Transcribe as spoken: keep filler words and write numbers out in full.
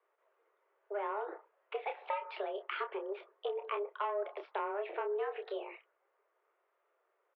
Well, this exactly happened in an old story from Novigear.